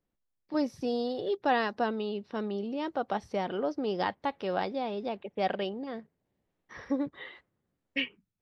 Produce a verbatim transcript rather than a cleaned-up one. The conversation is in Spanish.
Pues sí, para, para mi familia, para pasearlos, mi gata, que vaya ella, que sea reina.